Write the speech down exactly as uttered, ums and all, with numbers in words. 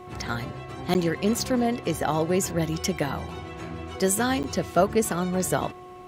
time, and your instrument is always ready to go. Designed to focus on results.